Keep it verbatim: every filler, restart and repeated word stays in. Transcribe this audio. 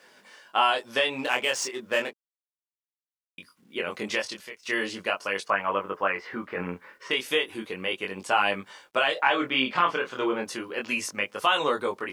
Uh, then I guess it, then it, you know, congested fixtures. You've got players playing all over the place who can stay fit, who can make it in time. But I, I would be confident for the women to at least make the final or go pretty